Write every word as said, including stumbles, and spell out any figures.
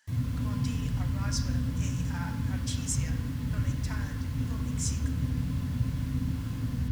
Comme on dit à Roswell et à Artesia, dans l'État du Nouveau-Mexique.